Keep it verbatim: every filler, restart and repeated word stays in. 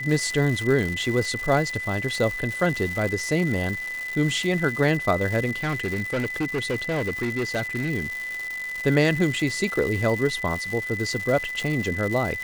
Miss Stern's room, she was surprised to find herself confronted by the same man whom she and her grandfather had encountered in front of Cooper's Hotel the previous afternoon, the man whom she secretly held responsible for this abrupt change in her life.